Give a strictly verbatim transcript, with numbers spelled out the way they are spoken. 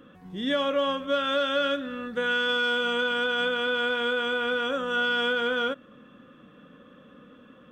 Yara bende